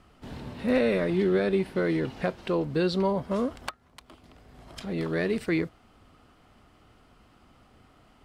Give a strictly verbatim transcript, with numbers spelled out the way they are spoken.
Hey, are you ready for your Pepto-Bismol, huh? Are you ready for your